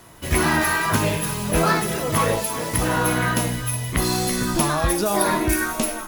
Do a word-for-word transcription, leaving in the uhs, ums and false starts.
I want to touch the sky. Pies on